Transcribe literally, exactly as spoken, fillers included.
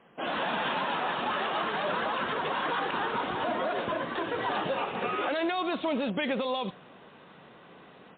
And I know this one's as big as a love